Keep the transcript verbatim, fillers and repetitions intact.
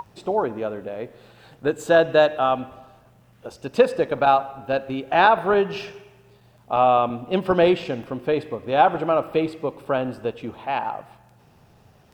story the other day that said that um, a statistic about that the average um, information from Facebook, the average amount of Facebook friends that you have,